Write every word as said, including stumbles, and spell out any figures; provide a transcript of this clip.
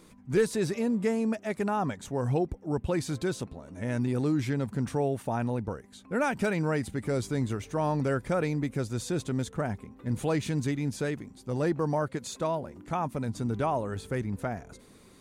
This is in-game economics, where hope replaces discipline and the illusion of control finally breaks. They're not cutting rates because things are strong. They're cutting because the system is cracking. Inflation's eating savings. The labor market's stalling. Confidence in the dollar is fading fast.